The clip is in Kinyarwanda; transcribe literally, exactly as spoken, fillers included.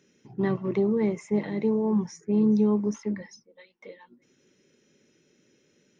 na buri wese ari wo musingi wo gusigasira iterambere